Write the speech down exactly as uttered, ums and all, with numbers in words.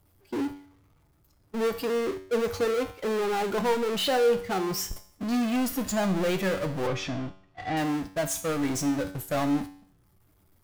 keep working in the clinic, and then I go home and Shelly comes. You use the term later abortion, and that's for a reason that the film